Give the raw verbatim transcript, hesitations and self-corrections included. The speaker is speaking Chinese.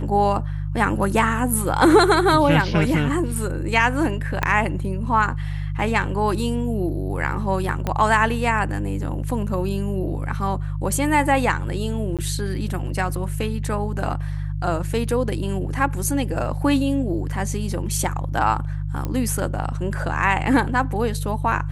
过我养过鸭子，我养过鸭子，鸭子很可爱很听话，还养过鹦鹉，然后养过澳大利亚的那种凤头鹦鹉，然后我现在在养的鹦鹉是一种叫做非洲的呃，非洲的鹦鹉，它不是那个灰鹦鹉，它是一种小的啊、呃，绿色的，很可爱，它不会说话。